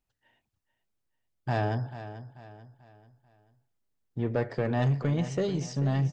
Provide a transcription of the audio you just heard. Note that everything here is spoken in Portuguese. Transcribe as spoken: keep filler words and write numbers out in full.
É. E o bacana é reconhecer isso, né?